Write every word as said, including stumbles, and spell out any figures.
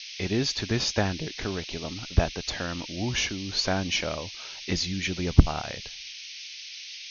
It is to this standard curriculum that the term Wushu Sanshou is usually applied.